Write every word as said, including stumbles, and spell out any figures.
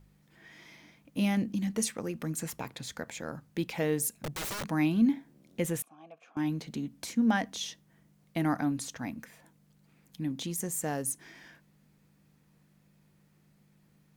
And, you know, this really brings us back to Scripture, because the brain is a sign of trying to do too much in our own strength. You know, Jesus says,